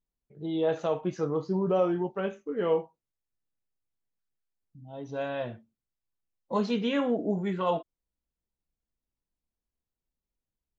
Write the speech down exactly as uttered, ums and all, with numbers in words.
E essa opção da segunda língua para espanhol. Mas é. Hoje em dia o, o visual